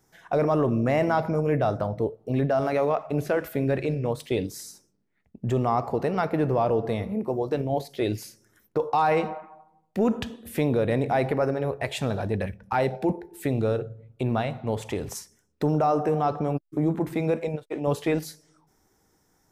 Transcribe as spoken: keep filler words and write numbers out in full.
अगर मान लो मैं नाक में उंगली डालता हूं तो उंगली डालना क्या होगा, इंसर्ट फिंगर इन नोस्ट्रिल्स। जो नाक होते हैं, नाक के जो द्वार होते हैं इनको बोलते हैं नोस्ट्रिल्स। तो आई पुट फिंगर, यानी आई के बाद मैंने एक्शन लगा दिया direct, I put finger in my nostrils. तुम डालते हो नाक में, you put finger in nostrils,